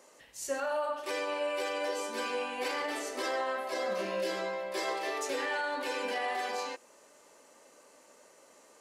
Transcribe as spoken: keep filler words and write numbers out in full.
So kiss me and smile for me. Tell me that you